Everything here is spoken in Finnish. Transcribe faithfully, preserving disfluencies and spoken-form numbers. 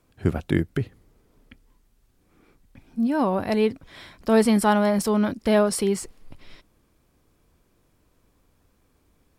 hyvä tyyppi. Joo, eli toisin sanoen sun teos siis